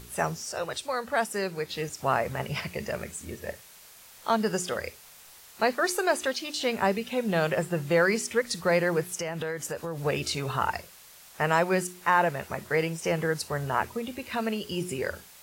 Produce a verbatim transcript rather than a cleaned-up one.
It sounds so much more impressive, which is why many academics use it. On to the story. My first semester teaching, I became known as the very strict grader with standards that were way too high. And I was adamant my grading standards were not going to become any easier.